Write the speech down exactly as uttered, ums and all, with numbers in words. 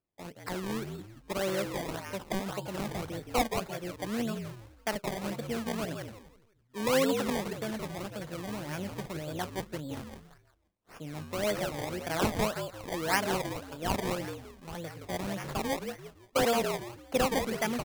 ahí creo que las cosas un poco más abiertas, abrir camino para que la gente piense en eso. Lo único que necesita una persona que entienda en Miami es que se le dé la oportunidad. Si no puede terminar el trabajo, ayudarlo, apoyarlo, no le espera necesario, pero creo que necesitamos